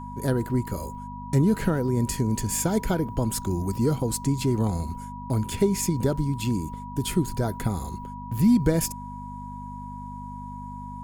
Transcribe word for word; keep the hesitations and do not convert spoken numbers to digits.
Eric Rico, and you're currently in tune to Psychotic Bump School with your host D J Rome on K C W G the truth dot com, the best